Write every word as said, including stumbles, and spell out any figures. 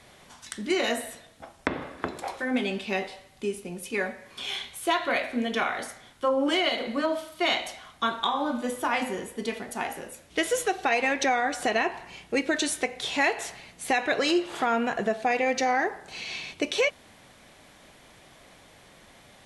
this fermenting kit, these things here, separate from the jars. The lid will fit on all of the sizes, the different sizes. This is the Fido jar setup. We purchased the kit separately from the Fido jar. The kit